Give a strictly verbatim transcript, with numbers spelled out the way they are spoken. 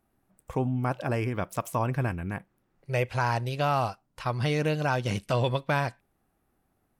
คลุมมัดอะไรแบบซับซ้อนขนาดนั้นน่ะในพลานนี้ก็ทำให้เรื่องราวใหญ่โตมาก